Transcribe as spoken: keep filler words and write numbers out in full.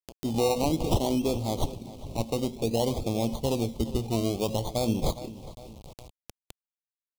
واقعا که خنده هست. حتی به پدر شما چرا به فکر حقوق بشر نیستید؟